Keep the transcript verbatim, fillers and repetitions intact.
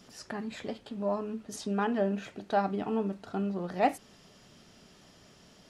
Ist gar nicht schlecht geworden. Ein bisschen Mandelsplitter habe ich auch noch mit drin, so Rest.